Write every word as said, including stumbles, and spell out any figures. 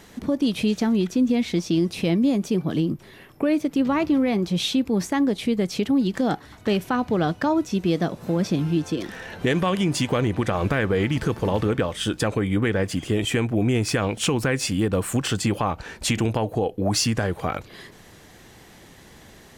坡地区将于今天实行全面禁火令。Great Dividing Range 西部三个区的其中一个被发布了高级别的火险预警。联邦应急管理部长戴维·利特普劳德表示，将会于未来几天宣布面向受灾企业的扶持计划，其中包括无息贷款。